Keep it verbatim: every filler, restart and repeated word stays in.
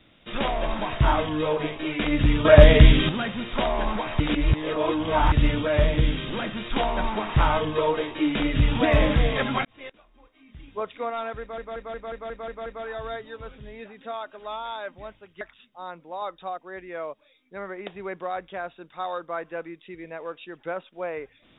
I rode it easy way. Life is hard. Easy way. Life is hard. I rode it easy way. What's going on, everybody? Buddy, buddy, buddy, buddy, buddy, buddy, buddy. All right, you're listening to Easy Talk Live once again on Blog Talk Radio. Remember, Easy Way broadcasted, powered by W T V Networks. Your best way